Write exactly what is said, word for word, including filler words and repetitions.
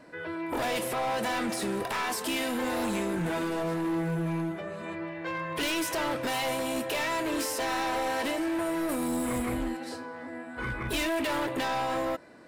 Wait for them to ask you who you know. Please don't make any sudden moves. You don't know